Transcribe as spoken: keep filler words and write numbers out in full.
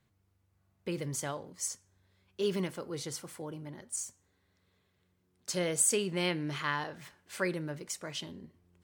be themselves, even if it was just for forty minutes. To see them have freedom of expression